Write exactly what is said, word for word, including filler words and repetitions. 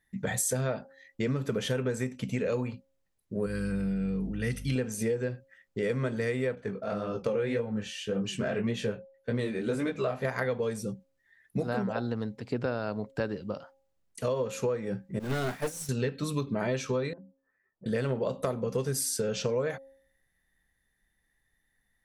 بحسها يا اما بتبقى شاربة زيت كتير قوي و... واللي هي تقيلة بزيادة، يا اما اللي هي بتبقى طرية ومش مش مقرمشة، فاهم يعني؟ لازم يطلع فيها حاجة بايظة. لا يا ممكن بقى. معلم، انت كده مبتدئ بقى. اه شوية يعني، انا حاسس اللي هي بتظبط معايا شوية، اللي هي لما بقطع البطاطس شرايح